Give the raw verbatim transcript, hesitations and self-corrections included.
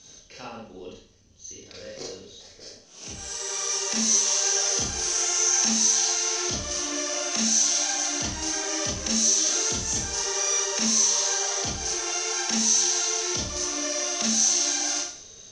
cardboard. See how that goes.